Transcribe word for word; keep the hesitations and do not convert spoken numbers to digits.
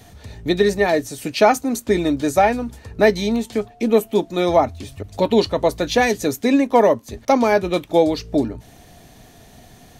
Відрізняється сучасним стильним дизайном, надійністю і доступною вартістю. Котушка постачається в стильній коробці та має додаткову шпулю.